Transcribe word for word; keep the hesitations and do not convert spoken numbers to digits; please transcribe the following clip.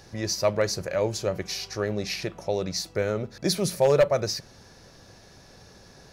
be a subrace of elves who have extremely shit quality sperm. This was followed up by the